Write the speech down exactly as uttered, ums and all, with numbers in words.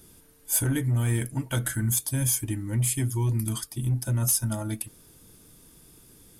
Völlig neue Unterkünfte für die Mönche wurden durch die internationale Gemeinschaft geschaffen.